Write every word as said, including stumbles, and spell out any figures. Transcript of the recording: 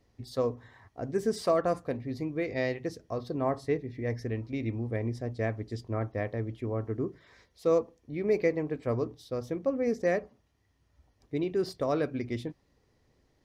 So uh, this is sort of confusing way, and it is also not safe if you accidentally remove any such app which is not that app which you want to do. So you may get into trouble. So a simple way is that you need to install application